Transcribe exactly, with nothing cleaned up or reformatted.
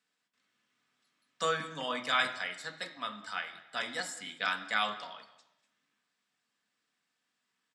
對外界提出的問題第一時間交代